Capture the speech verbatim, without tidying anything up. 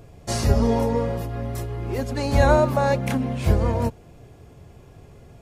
So it's beyond my control.